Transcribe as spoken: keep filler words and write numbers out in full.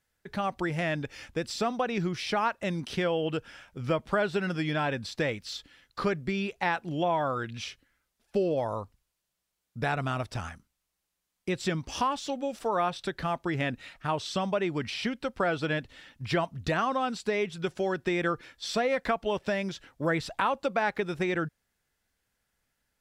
to comprehend that somebody who shot and killed the president of the United States could be at large for that amount of time. It's impossible for us to comprehend how somebody would shoot the president, jump down on stage at the Ford Theater, say a couple of things, race out the back of the theater,